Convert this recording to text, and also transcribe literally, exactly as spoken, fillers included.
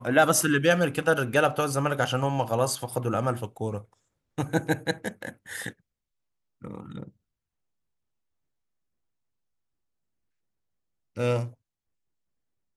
لا بس اللي بيعمل كده الرجاله بتوع الزمالك عشان هم خلاص فقدوا الامل في الكوره. اه.